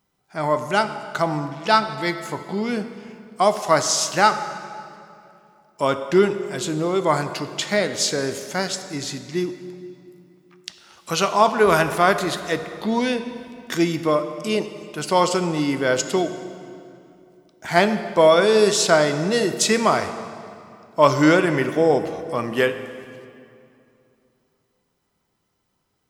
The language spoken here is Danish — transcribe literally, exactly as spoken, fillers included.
Han var langt, kommet langt væk fra Gud, op fra slam og døn, altså noget, hvor han totalt sad fast i sit liv. Og så oplever han faktisk, at Gud griber ind. Der står sådan i vers to. Han bøjede sig ned til mig og hørte mit råb om hjælp.